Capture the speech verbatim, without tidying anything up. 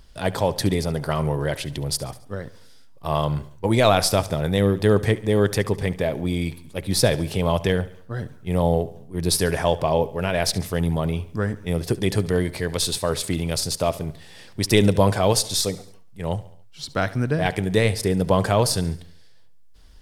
I call it two days on the ground where we're actually doing stuff. Right. Um, but we got a lot of stuff done, and they were they were they were tickled pink that we, like you said, we came out there. Right. You know, we were just there to help out. We're not asking for any money. Right. You know, they took, they took very good care of us as far as feeding us and stuff, and we stayed in the bunkhouse, just like, you know, just back in the day. Back in the day, stayed in the bunkhouse, and